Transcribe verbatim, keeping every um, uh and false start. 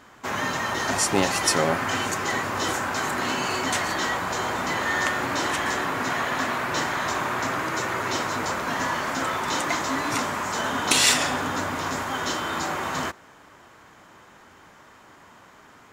Das nervt so.